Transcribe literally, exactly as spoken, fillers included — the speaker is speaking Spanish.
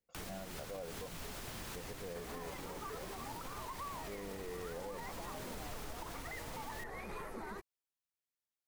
General Acaba de Conte, que es jefe de, de, de, de, de a ver.